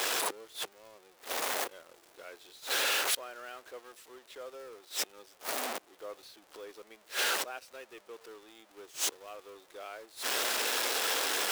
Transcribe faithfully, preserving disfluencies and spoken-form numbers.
or small, and yeah, guys just flying around covering for each other, you know, regardless who plays. I mean, last night they built their lead with a lot of those guys.